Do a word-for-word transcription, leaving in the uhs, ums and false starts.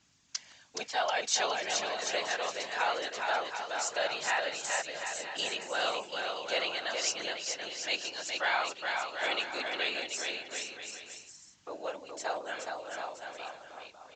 We tell our children if they head off to college about study habits, eating well, getting enough sleep, making us proud, earning good grades. But what do we tell them?